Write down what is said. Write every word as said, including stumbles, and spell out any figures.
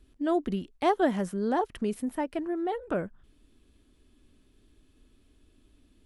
Nobody ever has loved me since I can remember.